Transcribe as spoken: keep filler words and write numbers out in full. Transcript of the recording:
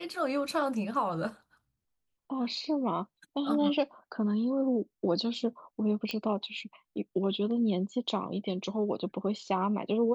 哎，这首歌唱的挺好的。哦，是吗？但是但嗯，是，可能因为我我就是我也不知道，就是一我觉得年纪长一点之后，我就不会瞎买，就是我